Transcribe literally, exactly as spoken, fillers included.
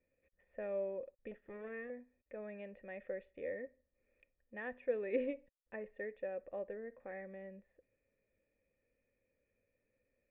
So before going into my first year, naturally, I search up all the requirements.